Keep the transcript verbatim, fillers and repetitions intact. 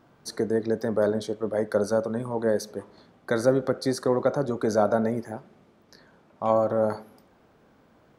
इसके देख लेते हैं बैलेंस शीट पे, भाई कर्जा तो नहीं हो गया इस पर। कर्जा भी पच्चीस करोड़ का था जो कि ज़्यादा नहीं था। और